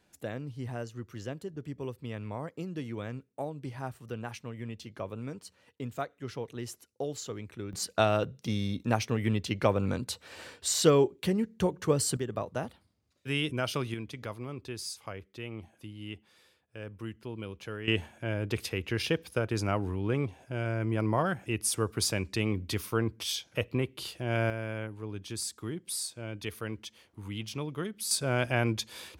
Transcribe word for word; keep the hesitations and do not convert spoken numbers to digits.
Then he has represented the people of Myanmar in the U N on behalf of the National Unity Government. In fact, your shortlist also includes uh, the National Unity Government. So can you talk to us a bit about that? The National Unity Government is fighting the uh, brutal military uh, dictatorship that is now ruling uh, Myanmar. It's representing different ethnic, uh, religious groups, uh, different regional groups, uh, and